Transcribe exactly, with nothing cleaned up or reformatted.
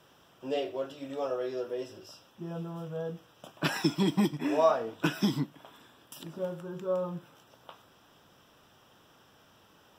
Nate, what do you do on a regular basis? Get under my bed. Why? Because there's, um...